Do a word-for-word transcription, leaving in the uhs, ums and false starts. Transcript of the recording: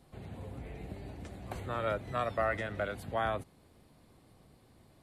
It's not a, not a bargain, but it's wild.